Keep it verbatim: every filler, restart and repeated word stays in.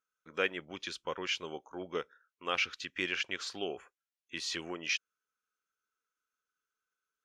когда-нибудь из порочного круга наших теперешних слов, из всего ничтожного